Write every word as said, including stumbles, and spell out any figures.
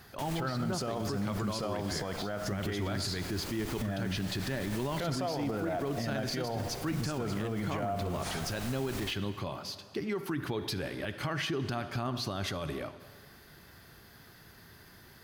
Almost turn on themselves and cover themselves like rats and cages. Drivers who activate this vehicle protection today will also receive free roadside assistance, free towing, and car rental options at no additional cost. Get your free quote today at carshield dot com slash audio.